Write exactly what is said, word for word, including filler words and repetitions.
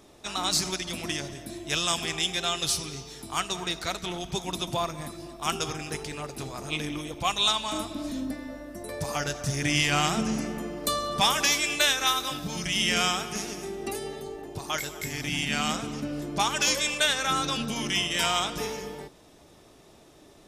ஆசீர்வதிக்க முடியாது. எல்லாமே நீங்க தான் சொல்லி ஆண்டவருடைய கருத்துல ஒப்பு கொடுத்து பாருங்க. ஆண்டவர் இன்றைக்கு நடத்துவார். அல்லேலூயா. பாடலாமா? பாட தெரியாது, பாடுகின்ற ராகம் புரியாது. பாட தெரியாது, பாடுகின்ற ராகம் புரியாது.